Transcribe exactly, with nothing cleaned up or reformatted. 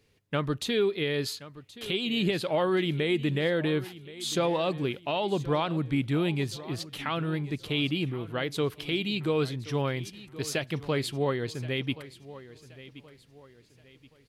Number two is Number two K D is, has already K D made the narrative made so the ugly. Narrative all LeBron so would be doing is, is countering the K D move, right? So if K D goes and joins the second place Warriors and they become